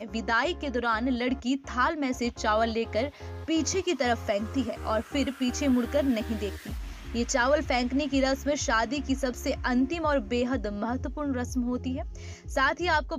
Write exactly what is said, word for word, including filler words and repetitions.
विदाई के दौरान लड़की थाल में से चावल लेकर पीछे की तरफ फेंकती है और फिर पीछे मुड़कर नहीं देखती। ये चावल फेंकने की रस्म शादी की सबसे अंतिम और बेहद महत्वपूर्ण रस्म होती है। साथ ही आपको